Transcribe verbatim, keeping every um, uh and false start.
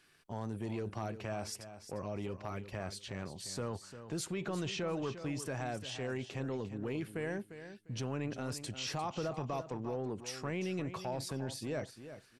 on the video podcast or audio podcast channels. So this week on the show, we're pleased to have Sherry Kendall of Wayfair joining us to chop it up about the role of training in call center C X.